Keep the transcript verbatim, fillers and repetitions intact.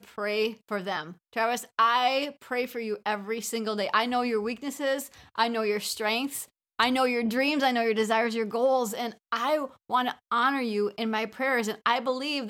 pray for them. Travis, I pray for you every single day. I know your weaknesses. I know your strengths. I know your dreams. I know your desires, your goals. And I want to honor you in my prayers. And I believe